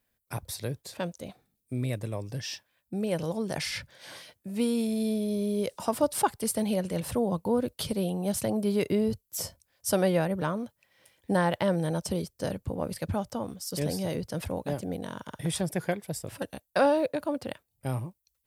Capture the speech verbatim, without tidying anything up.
Absolut. femtio. Medelålders. Medelålders. Vi har fått faktiskt en hel del frågor kring, jag slängde ju ut, som jag gör ibland, när ämnena tryter på vad vi ska prata om, så slänger jag ut en fråga ja. till mina... Hur känns det själv förresten? Jag kommer till det. Jaha.